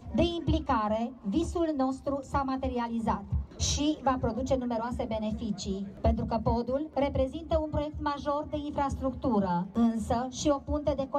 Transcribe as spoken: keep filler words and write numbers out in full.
de implicare, visul nostru s-a materializat și va produce numeroase beneficii, pentru că podul reprezintă un proiect major de infrastructură, însă și o punte de